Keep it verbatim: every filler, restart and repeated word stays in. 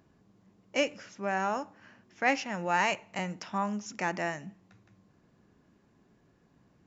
Acwell Fresh and White and Tong's Garden